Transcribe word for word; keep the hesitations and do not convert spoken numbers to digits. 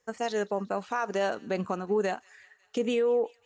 una frase de Pompeu Fabra, ben coneguda, que diu